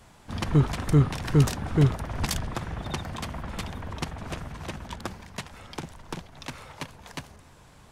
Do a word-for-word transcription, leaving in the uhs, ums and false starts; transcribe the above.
Ooh, ooh, ooh, ooh.